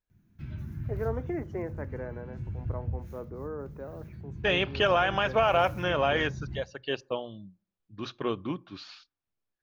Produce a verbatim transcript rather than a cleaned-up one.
É, geralmente eles têm essa grana, né? Pra comprar um computador, até eu acho que uns tem, porque lá é mais barato, né? Lá essa, essa questão dos produtos